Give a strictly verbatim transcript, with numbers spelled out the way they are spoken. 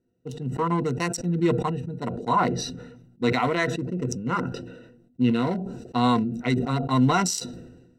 Inferno, that that's going to be a punishment that applies. Like, I would actually think it's not, you know, um, I, uh, unless,